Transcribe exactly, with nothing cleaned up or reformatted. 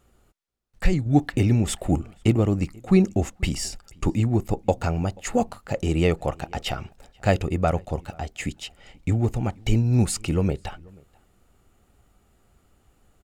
Ka iwuok Elimu School, idwaro dhi Queen of Peace, to iwuotho okang' machuok ka irieyo korka acham, kaeto ibaro korka achwich. Iwuotho matin nus kilomita.